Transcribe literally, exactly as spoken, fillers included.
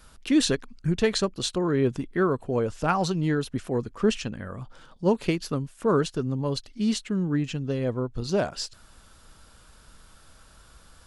Cusick, who takes up the story of the Iroquois a thousand years before the Christian era, locates them first in the most eastern region they ever possessed.